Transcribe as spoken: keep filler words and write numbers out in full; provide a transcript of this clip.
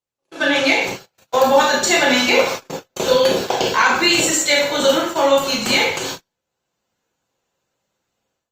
बनेंगे और बहुत अच्छे बनेंगे। तो आप भी इस स्टेप को जरूर फॉलो कीजिए।